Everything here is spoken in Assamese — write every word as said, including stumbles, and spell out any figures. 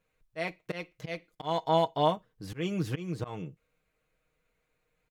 টেক টেক ঠেক অ অ অ ঝ্ৰিং ঝ্ৰিং ঝং